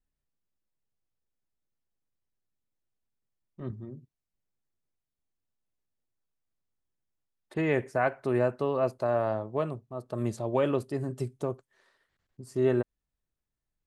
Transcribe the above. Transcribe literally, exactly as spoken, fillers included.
Ujú. Sí, exacto, ya todo, hasta, bueno, hasta mis abuelos tienen TikTok. Sí,